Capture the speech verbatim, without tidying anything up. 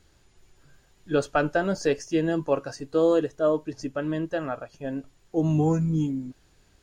Los pantanos se extienden por casi todo el estado, principalmente en la región homónima.